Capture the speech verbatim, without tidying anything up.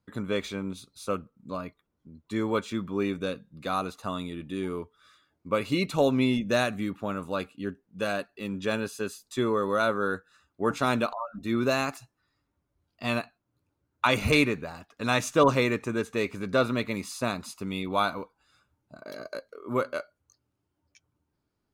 convictions. So like, do what you believe that God is telling you to do. But he told me that viewpoint of like, you're that in Genesis two or wherever, we're trying to undo that. And I hated that. And I still hate it to this day because it doesn't make any sense to me. Why? Uh, what, uh,